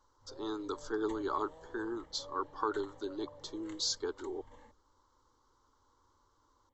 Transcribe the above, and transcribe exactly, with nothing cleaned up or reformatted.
and The Fairly Odd Parents are part of the Nicktoons schedule.